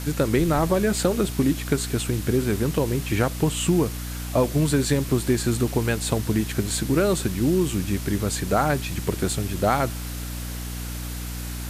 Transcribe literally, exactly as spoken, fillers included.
e também na avaliação das políticas que a sua empresa eventualmente já possua. Alguns exemplos desses documentos são política de segurança, de uso, de privacidade, de proteção de dados.